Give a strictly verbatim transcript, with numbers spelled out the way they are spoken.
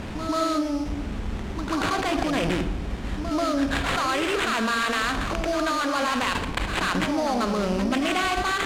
มึงมึงเข้าใจกูหน่อยดิมึงตอนที่ผ่านมานะกูนอนวันละแบบสามชั่วโมงอะมึงมันไม่ได้ปะ